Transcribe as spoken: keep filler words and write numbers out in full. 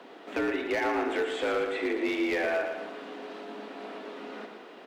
thirty gallons or so to the uh,